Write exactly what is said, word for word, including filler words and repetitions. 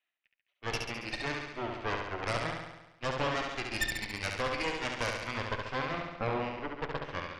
Les condicions d'ús del programa no poden ser discriminatòries envers una persona o un grup de persones.